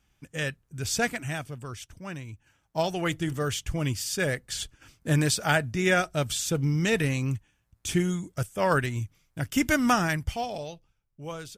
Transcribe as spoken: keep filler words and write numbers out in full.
at the second half of verse twenty all the way through verse twenty-six, and this idea of submitting to authority. Now, keep in mind, Paul was